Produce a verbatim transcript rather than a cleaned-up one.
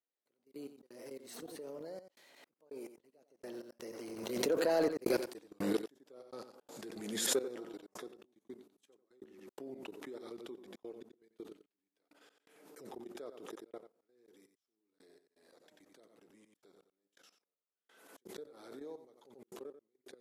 dirigere e l'istruzione, poi delegati del, degli enti locali, delegati dell'università, del ministero, delle quindi diciamo è il punto più alto di coordinamento dell'attività. È un comitato che darà pareri sulle attività previste dalla legge sul centenario, ma contemporaneamente